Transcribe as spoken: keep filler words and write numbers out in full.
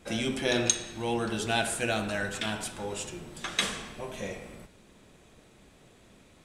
The U-pin roller does not fit on there. It's not supposed to. Okay.